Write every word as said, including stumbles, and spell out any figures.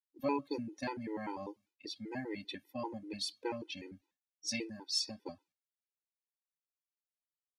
Vulcan Damural is married to former Miss Belgium Zina Sever.